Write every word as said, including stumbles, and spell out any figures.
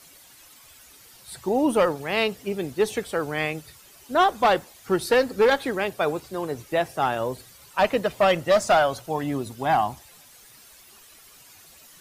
Schools are ranked, even districts are ranked, not by percent, they're actually ranked by what's known as deciles. I could define deciles for you as well.